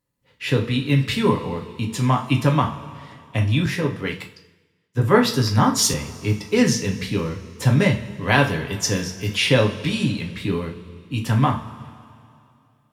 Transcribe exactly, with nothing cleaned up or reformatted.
shall be impure, or itama, itama, and you shall break it. The verse does not say it is impure, tameh. Rather, it says it shall be impure, itama.